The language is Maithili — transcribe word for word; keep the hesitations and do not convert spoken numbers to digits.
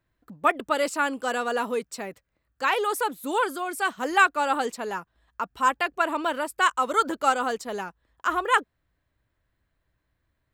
बड्ड परेशान करयवला होइत छथि। काल्हि ओसभ जोर जोरसँ हल्ला कऽ रहल छलाह आ फाटक पर हमर रस्ता अवरुद्ध कऽ रहल छलाह आ हमरा